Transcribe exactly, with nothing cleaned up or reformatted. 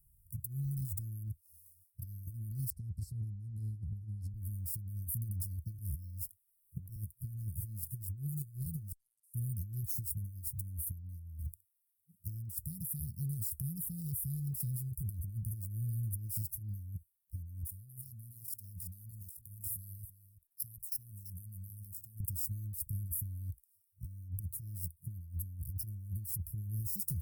doing what he's doing. Uh, he released an episode on Monday where he was interviewing somebody. I forget exactly who it was. But, you know, he's, he's moving ahead. He's forward, and that's just what he wants to do from now on. And Spotify, you know, Spotify, they find themselves in a predicament because there are a lot of voices coming out. You know, it's all over the media still. It's landing with Spotify, drops Joe Rogan, and now they're starting to slam Spotify uh, because, you know, they're a Joe Rogan supporter. It's just a